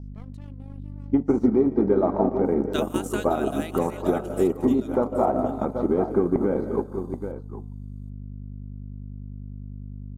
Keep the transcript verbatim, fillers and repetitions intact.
Il presidente della conferenza, Val di Scozia, e Philip Tartaglia, arcivescovo di Glasgow.